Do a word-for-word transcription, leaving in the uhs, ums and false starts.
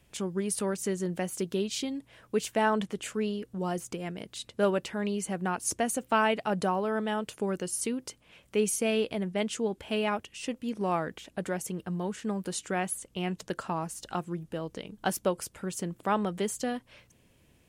Natural Resources investigation, which found the tree was damaged. Though attorneys have not specified a dollar amount for the suit, they say an eventual payout should be large, addressing emotional distress and the cost of rebuilding. A spokesperson from Avista